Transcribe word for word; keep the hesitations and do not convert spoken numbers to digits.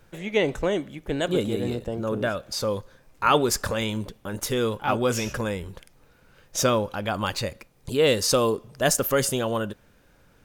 If you're getting claimed, you can never yeah, get yeah, anything. Yeah, no doubt. So I was claimed until Ouch. I wasn't claimed. So I got my check. Yeah, so that's the first thing I wanted to